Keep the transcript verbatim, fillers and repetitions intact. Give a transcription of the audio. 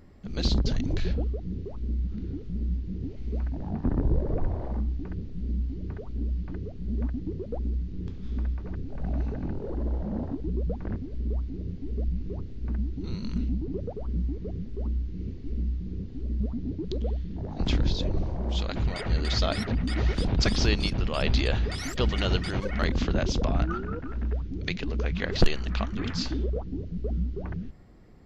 A missile tank. So I come out on the other side. It's actually a neat little idea. Build another room right for that spot. Make it look like you're actually in the conduits.